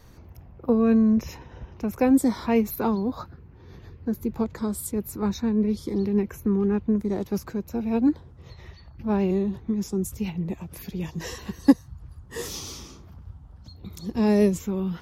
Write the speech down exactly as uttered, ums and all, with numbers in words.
Und das Ganze heißt auch, dass die Podcasts jetzt wahrscheinlich in den nächsten Monaten wieder etwas kürzer werden, weil mir sonst die Hände abfrieren. Also,